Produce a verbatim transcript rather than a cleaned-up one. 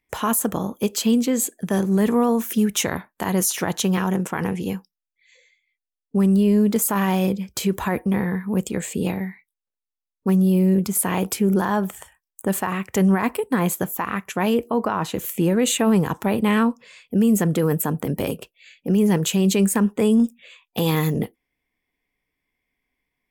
possible. It changes the literal future that is stretching out in front of you. When you decide to partner with your fear, when you decide to love the fact and recognize the fact, right? Oh gosh, if fear is showing up right now, it means I'm doing something big. It means I'm changing something, and